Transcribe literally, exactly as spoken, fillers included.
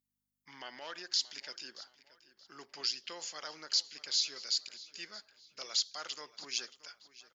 Memòria explicativa. L'opositor farà una explicació descriptiva de les parts del projecte.